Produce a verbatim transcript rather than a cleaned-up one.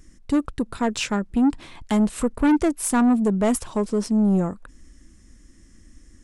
took to card sharping and frequented some of the best hotels in New York.